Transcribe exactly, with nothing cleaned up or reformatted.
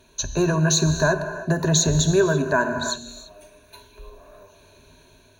Era una ciutat de tres-cents mil habitants.